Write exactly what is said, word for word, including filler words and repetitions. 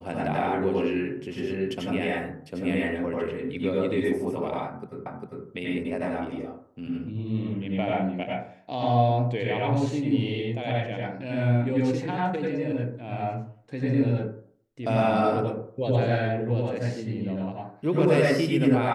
很大。如果只是只是成年成年人或者是一个一对夫妇的话，不得不得没没太大必要。嗯嗯，明白了明白了。啊、呃，对，然后悉尼大概这样。嗯、呃，有其他推荐的呃推荐的地方？呃，如果在如果在悉尼的话，如果在悉尼的话，